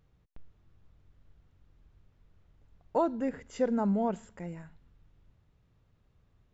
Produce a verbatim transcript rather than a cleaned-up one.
отдых черноморская